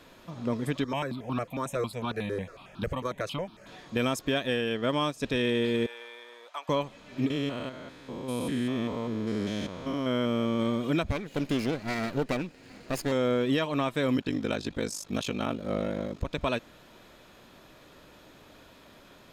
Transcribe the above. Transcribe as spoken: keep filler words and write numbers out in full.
Donc effectivement, on a commencé à recevoir des, des provocations, des lance-pierres et vraiment c'était encore une, euh, un appel, comme toujours, à, au calme. Parce que hier on a fait un meeting de la G P S nationale euh, porté par la